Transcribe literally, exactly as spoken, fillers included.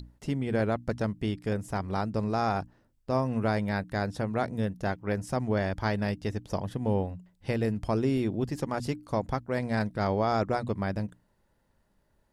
ที่มีรายรับประจำปีเกินสามล้านดอลลาร์ต้องรายงานการชำระเงินจากแรนซัมแวร์ภายในเจ็ดสิบสองชั่วโมงเฮเลนพอลลี่วุฒิสมาชิกของพรรคแรงงานกล่าวว่าร่างกฎหมายดัง